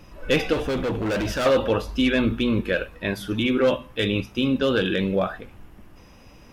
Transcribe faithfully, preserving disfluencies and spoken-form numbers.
Esto fue popularizado por Steven Pinker en su libro El instinto del lenguaje.